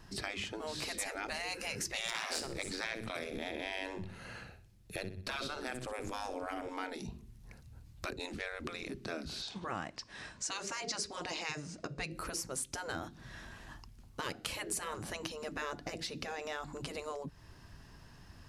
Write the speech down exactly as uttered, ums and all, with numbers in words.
Well, kids have big expectations. Exactly, and it doesn't have to revolve around money, but invariably it does. Right. So if they just want to have a big Christmas dinner, like kids aren't thinking about actually going out and getting all